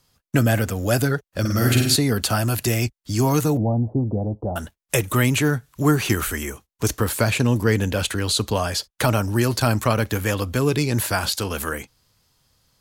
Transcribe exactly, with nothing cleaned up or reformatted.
No matter the weather, emergency, or time of day, you're the ones who get it done. At Grainger, we're here for you with professional-grade industrial supplies. Count on real-time product availability and fast delivery.